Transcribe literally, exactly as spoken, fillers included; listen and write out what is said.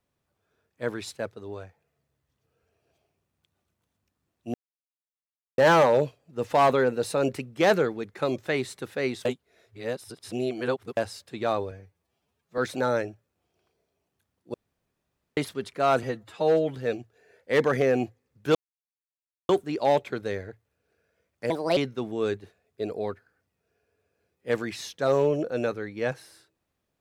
every step of the way. Now, the Father and the Son together would come face to face. Yes, it's the best to Yahweh. Verse nine. The place which God had told him, Abraham built, built the altar there and laid the wood in order. Every stone another yes,